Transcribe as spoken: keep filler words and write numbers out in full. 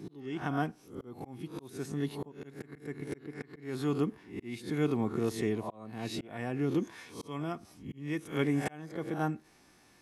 dolayı hemen config dosyasındaki kodları takır takır takır takır yazıyordum. Değiştiriyordum o crosshair'ı falan, her şeyi ayarlıyordum. Sonra millet öyle internet kafeden